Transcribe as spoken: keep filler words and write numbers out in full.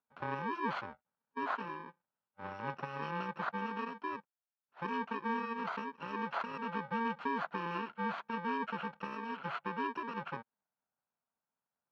Anlıyor musun? Nasıl? Yani kahraman kısmına gerek yok. Fırınca üye aylık sadece bin iki yüz T L, istediğin çeşit kahve, istediğin kadar için.